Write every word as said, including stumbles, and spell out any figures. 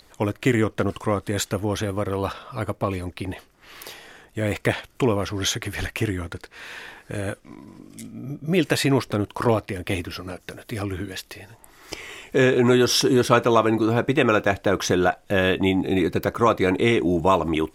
Olet kirjoittanut Kroatiasta vuosien varrella aika paljonkin ja ehkä tulevaisuudessakin vielä kirjoitat. Miltä sinusta nyt Kroatian kehitys on näyttänyt ihan lyhyesti? No jos, jos ajatellaan niin kuin tähän pidemmällä tähtäyksellä, niin, niin tätä Kroatian E U-valmiutta,